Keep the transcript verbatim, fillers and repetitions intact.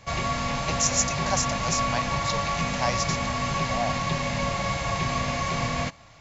Existing customers might also be enticed to do more.